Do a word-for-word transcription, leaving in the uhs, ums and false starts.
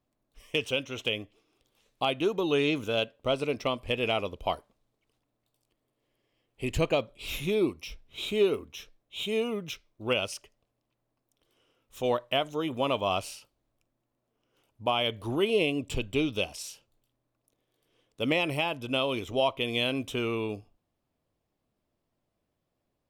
It's interesting. I do believe that President Trump hit it out of the park. He took a huge, huge, huge risk for every one of us by agreeing to do this. The man had to know he was walking into